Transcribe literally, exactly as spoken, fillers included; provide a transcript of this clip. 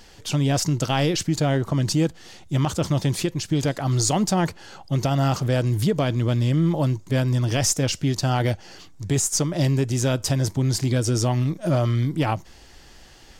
schon die ersten drei Spieltage kommentiert. Ihr macht auch noch den vierten Spieltag am Sonntag und danach werden wir beiden übernehmen und werden den Rest der Spieltage bis zum Ende dieser Tennis-Bundesliga-Saison ähm, ja,